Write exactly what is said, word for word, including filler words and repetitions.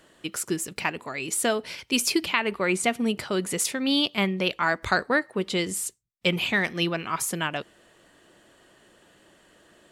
exclusive categories. So these two categories definitely coexist for me, and they are part work, which is inherently what an ostinato.